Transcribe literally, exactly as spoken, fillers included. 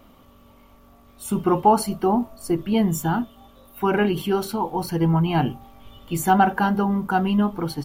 Su propósito, se piensa, fue religioso o ceremonial, quizá marcando un camino procesional.